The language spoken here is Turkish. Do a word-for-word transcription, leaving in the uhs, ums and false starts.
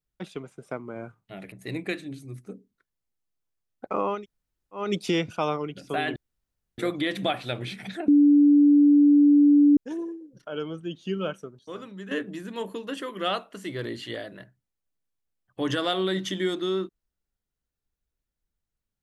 Başlamışsın sen baya. Erken. Senin kaçıncı sınıftı? on iki, on iki falan on iki sonu Sen gibi. çok geç başlamış. Aramızda iki yıl var sonuçta. Oğlum bir de bizim okulda çok rahattı sigara işi yani. Hocalarla içiliyordu.